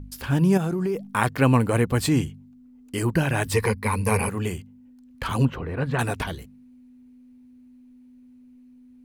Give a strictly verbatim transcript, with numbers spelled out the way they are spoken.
स्थानीयहरूले आक्रमण गरेपछि एउटा राज्यका कामदारहरूले ठाउँ छोडेर जान थाले।